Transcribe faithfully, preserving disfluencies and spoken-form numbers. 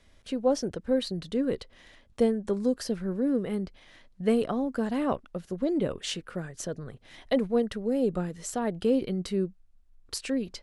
She wasn't the person to do it. Then the looks of her room, and they all got out of the window, she cried suddenly, and went away by the side gate into street.